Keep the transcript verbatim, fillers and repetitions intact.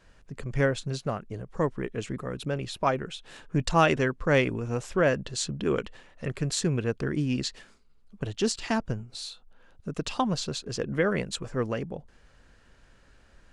The comparison is not inappropriate as regards many spiders, who tie their prey with a thread to subdue it and consume it at their ease. But it just happens that the Thomisus is at variance with her label.